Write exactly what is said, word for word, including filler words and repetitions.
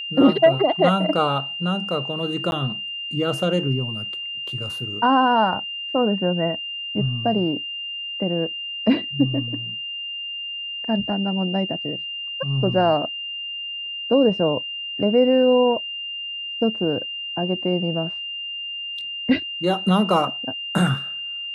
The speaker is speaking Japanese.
なんか、なんか、なんかこの時間癒されるような気、気がする。ああ、そうですよね。ゆったうん、りしてるうん、簡単な問題たちです。ちうょっとじん。ゃあ、どうでしょう。レベルを一つ上げてみます。いや、なんか、